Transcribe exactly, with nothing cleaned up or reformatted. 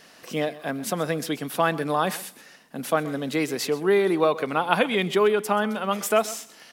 looking at um, some of the things we can find in life and finding them in Jesus, you're really welcome. And I, I hope you enjoy your time amongst us.